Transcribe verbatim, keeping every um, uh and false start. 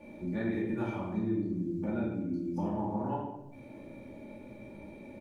جارية كده حوالين البلد مرة مرة.